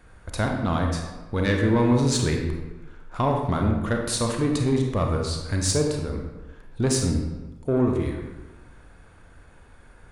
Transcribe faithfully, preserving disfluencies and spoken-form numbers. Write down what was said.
But at night, when everyone was asleep, Halfman crept softly to his brothers and said to them, "Listen, all of you.